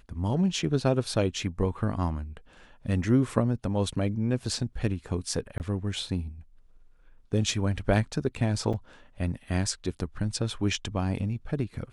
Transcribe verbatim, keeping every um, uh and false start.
The moment she was out of sight, she broke her almond, and drew from it the most magnificent petticoats that ever were seen. Then she went back to the castle and asked if the princess wished to buy any petticoats.